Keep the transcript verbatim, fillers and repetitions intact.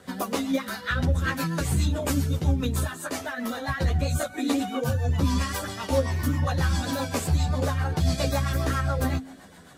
Pamilya ang amo kahit na sinong gutuming sasaktan, malalagay sa peligro. Kung pinasa kahon, walang man lang testigo, darating kaya ang araw ay